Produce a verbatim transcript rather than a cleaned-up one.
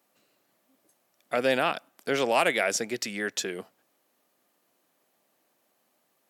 Are they not? There's a lot of guys that get to year two